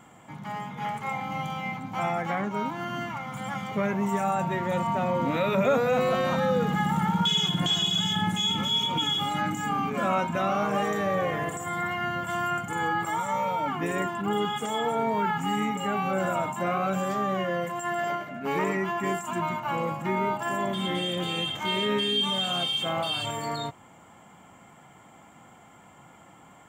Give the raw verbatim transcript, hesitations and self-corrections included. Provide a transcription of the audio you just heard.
पर याद करता हूँ देखूं तो जी घबराता है, देख तुझको दिल को मेरे चैन आता है।